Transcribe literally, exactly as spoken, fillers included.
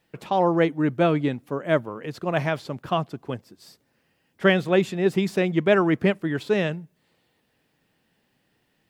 tolerate rebellion forever. It's going to have some consequences. Translation is, He's saying you better repent for your sin.